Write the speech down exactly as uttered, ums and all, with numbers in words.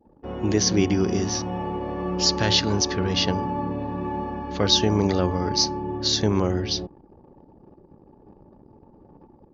This video is special inspiration for swimming lovers, swimmers,